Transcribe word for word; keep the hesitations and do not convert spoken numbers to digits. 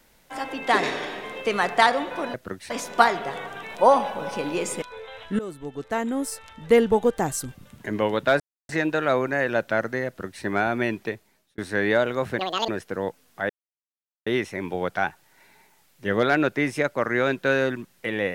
Capitán, te mataron por la espalda. Ojo, Eliezer. Los bogotanos del Bogotazo. En Bogotá, siendo la una de la tarde aproximadamente, sucedió algo fenomenal en nuestro país, en Bogotá. Llegó la noticia, corrió en todo el, el